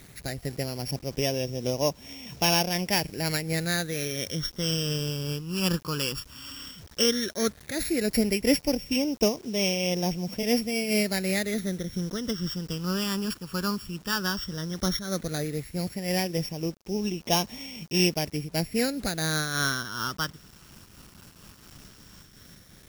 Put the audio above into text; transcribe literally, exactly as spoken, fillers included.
parece el tema más apropiado, desde luego, para arrancar la mañana de este miércoles. El, casi el ochenta y tres por ciento de las mujeres de Baleares de entre cincuenta y sesenta y nueve años que fueron citadas el año pasado por la Dirección General de Salud Pública y Participación para participar